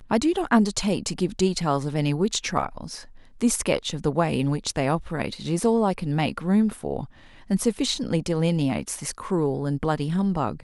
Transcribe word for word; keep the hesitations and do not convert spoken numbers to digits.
I do not undertake to give details of any witch trials. This sketch of the way in which they operated is all I can make room for, and sufficiently delineates this cruel and bloody humbug.